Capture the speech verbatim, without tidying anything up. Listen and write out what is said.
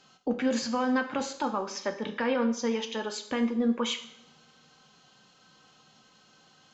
Upiór zwolna prostował swe drgające jeszcze rozpędnym pośpiechu